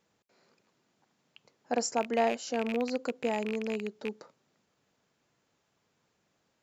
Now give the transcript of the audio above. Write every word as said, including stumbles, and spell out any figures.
расслабляющая музыка пианино ютуб